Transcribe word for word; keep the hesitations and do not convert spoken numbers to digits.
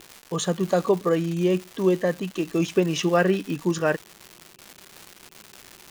osatutako proiektuetatik ekoizpen izugarri ikusgarri.